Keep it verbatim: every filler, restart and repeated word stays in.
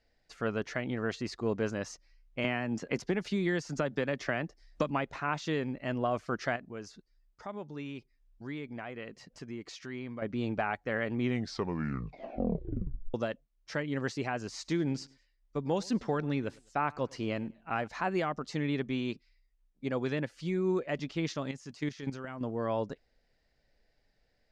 for the Trent University School of Business. And it's been a few years since I've been at Trent, but my passion and love for Trent was probably reignited to the extreme by being back there and meeting some of the that Trent University has as students, but most importantly, the faculty. And I've had the opportunity to be, you know, within a few educational institutions around the world.